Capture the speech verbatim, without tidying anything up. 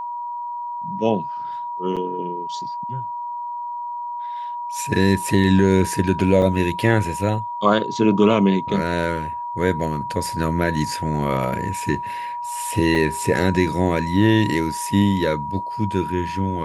Bon, euh, c'est bien. C'est c'est le, c'est le dollar américain, c'est ça? Ouais, c'est le dollar Ouais, américain. ouais. Ouais, bon, en même temps, c'est normal, ils sont, euh, et c'est, c'est, c'est un des grands alliés, et aussi, il y a beaucoup de régions